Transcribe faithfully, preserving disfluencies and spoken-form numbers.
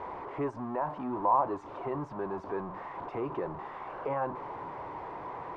his nephew Lot, his kinsman, has been taken. And